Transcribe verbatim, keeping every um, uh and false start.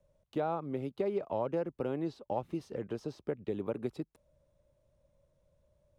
کیٛاہ مےٚ ہیٚکیٛاہ یہِ آرڈر پرٲنِس آفیس ایڈریسَس پٮ۪ٹھ ڈیلیور گٔژھِتھ؟